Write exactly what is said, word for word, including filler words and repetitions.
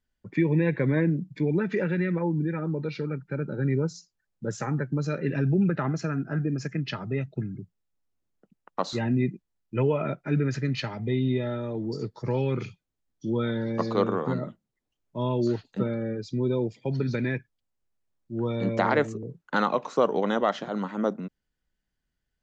في اغنيه كمان، في والله في اغاني ياما قوي منير عام، ما اقدرش اقول لك ثلاث اغاني بس. بس عندك مثلا الالبوم بتاع مثلا قلب مساكن شعبيه كله، حصل. يعني اللي هو قلب مساكن شعبيه واقرار و... اقر. وفي اه وفي انت, اسمه ده، وفي حب البنات و انت عارف، انا اكثر اغنيه بعشقها لمحمد